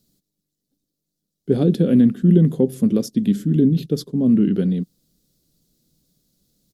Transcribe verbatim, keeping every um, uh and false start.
Behalte einen kühlen Kopf und lass die Gefühle nicht das Kommando übernehmen.